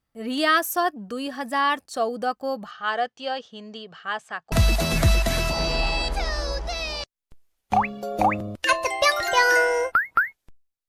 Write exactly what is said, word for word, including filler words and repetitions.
रियासत दुई हजार चौधको भारतीय हिन्दी भाषाको